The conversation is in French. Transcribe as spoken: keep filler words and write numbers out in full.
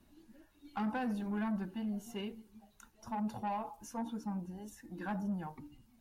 Impasse du Moulin de Pélissé, trente-trois, cent soixante-dix Gradignan